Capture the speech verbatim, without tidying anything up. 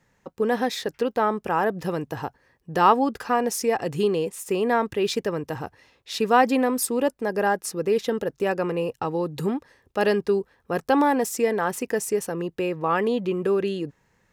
पुनः शत्रुतां प्रारब्धवन्तः, दावूद् खानस्य अधीने सेनां प्रेषितवन्तः, शिवाजिनं सूरत् नगरात् स्वदेशं प्रत्यागमने अवोद्धुम्, परन्तु वर्तमानस्य नासिकस्य समीपे वाणी डिण्डोरी युद्धे